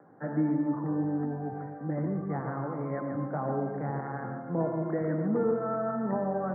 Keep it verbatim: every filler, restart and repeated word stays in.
Điên khu mến chào em cầu ca một đêm mưa ngon.